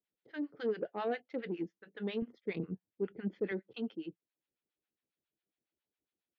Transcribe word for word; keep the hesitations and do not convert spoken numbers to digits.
to include all activities that the mainstream would consider kinky.